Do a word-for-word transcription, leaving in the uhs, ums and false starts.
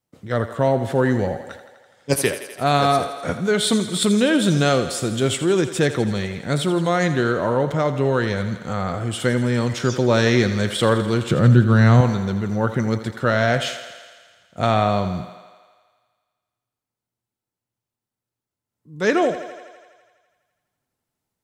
You got to crawl before you walk. That's it. Uh, That's it. There's some, some news and notes that just really tickled me. As a reminder, our old pal Dorian, uh, whose family owned triple A, and they've started Lucha Underground, and they've been working with The Crash. Um, they don't,